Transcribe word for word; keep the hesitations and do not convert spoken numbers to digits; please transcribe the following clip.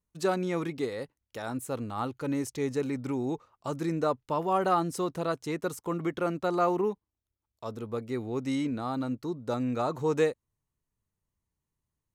ಜಾನಿ ಅವ್ರಿಗೆ ಕ್ಯಾನ್ಸರ್ ನಾಲ್ಕನೇ ಸ್ಟೇಜಲ್ಲಿದ್ರೂ ಅದ್ರಿಂದ ಪವಾಡ ಅನ್ಸೋ ಥರ ಚೇತರ್ಸ್ಕೊಂಡ್ಬಿಟ್ರಂತಲ ಅವ್ರು! ಅದ್ರ್ ಬಗ್ಗೆ ಓದಿ ನಾನಂತೂ ದಂಗಾಗ್ಹೋದೆ.